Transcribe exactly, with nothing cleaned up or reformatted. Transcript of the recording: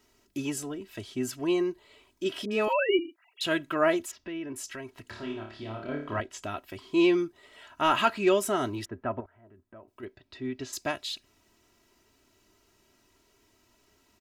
easily for his win. Ikioi showed great speed and strength to clean up Hiago. Great start for him. Uh, Hakuyozan used a double-handed belt grip to dispatch